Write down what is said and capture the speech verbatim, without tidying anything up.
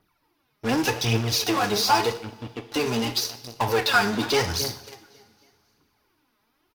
When the game is still undecided, fifteen minutes overtime begins.